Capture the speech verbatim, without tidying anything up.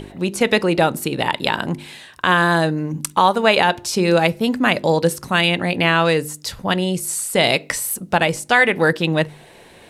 We typically don't see that young. Um, all the way up to, I think my oldest client right now is twenty-six, but I started working with